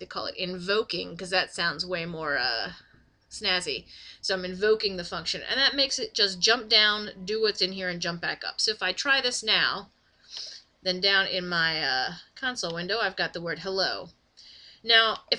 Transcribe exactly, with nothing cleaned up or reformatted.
to call it invoking, because that sounds way more uh, snazzy. So I'm invoking the function, and that makes it just jump down, do what's in here, and jump back up. So if I try this now, then down in my uh, console window, I've got the word hello. Now, if